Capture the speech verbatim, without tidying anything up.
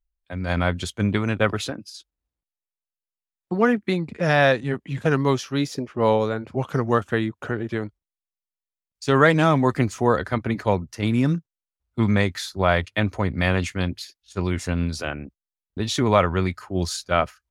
And then I've just been doing it ever since. What have been uh, your, your kind of most recent role, and what kind of work are you currently doing? So right now I'm working for a company called Tanium, who makes like endpoint management solutions, and they just do a lot of really cool stuff.